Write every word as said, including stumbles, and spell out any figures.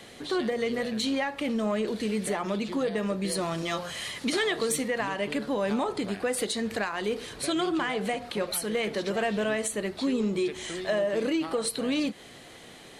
dell'energia che noi utilizziamo, di cui abbiamo bisogno. Bisogna considerare che poi molte di queste centrali sono ormai vecchie, obsolete, dovrebbero essere quindi eh, ricostruite.